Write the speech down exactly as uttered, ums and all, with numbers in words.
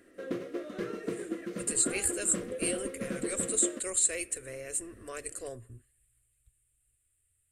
It is wichtich om earlik en rjochtich troch see te wêzen mei de klanten.